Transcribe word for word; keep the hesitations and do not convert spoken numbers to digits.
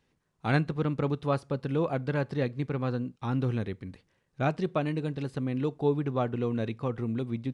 అనంతపురం ప్రభుత్వాసుపత్రిలో అర్ధరాత్రి అగ్ని ప్రమాదం ఆందోళన రేపింది. రాత్రి పన్నెండు గంటల సమయంలో కోవిడ్ వార్డులో ఉన్న రికార్డు రూమ్లో విద్యుత్